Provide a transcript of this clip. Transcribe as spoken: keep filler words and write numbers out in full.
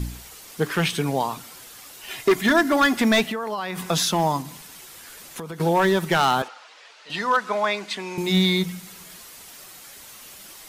the Christian walk. If you're going to make your life a song for the glory of God, you are going to need